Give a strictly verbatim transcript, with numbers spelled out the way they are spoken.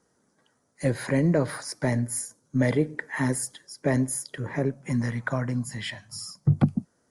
A friend of Spence, Merrick asked Spence to help in the recording sessions.